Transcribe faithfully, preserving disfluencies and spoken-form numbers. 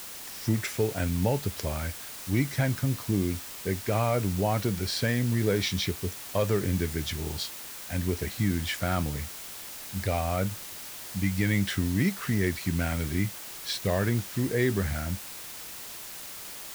fruitful and multiply, we can conclude that God wanted the same relationship with other individuals and with a huge family. God, beginning to recreate humanity, starting through Abraham,